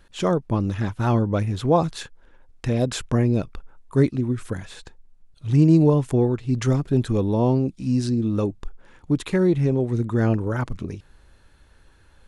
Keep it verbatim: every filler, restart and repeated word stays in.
Sharp on the half hour by his watch, Tad sprang up, greatly refreshed. Leaning well forward, he dropped into a long, easy lope, which carried him over the ground rapidly.